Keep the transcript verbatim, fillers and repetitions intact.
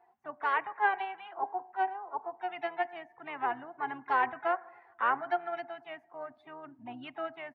So కాటుక అనేది ఒక్కొక్కరు ఒక్కొక్క విధంగా చేసుకునే వాళ్ళు. మనం కాటుక ఆముదం నూనెతో చేసుకోవచ్చు, నెయ్యితో చేసుకోవచ్చు.